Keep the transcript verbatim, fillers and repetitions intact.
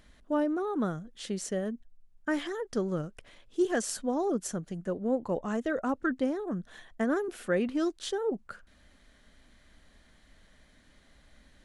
"Why, Mamma," she said, "I had to look. He has swallowed something that won't go either up or down, and I'm afraid he'll choke."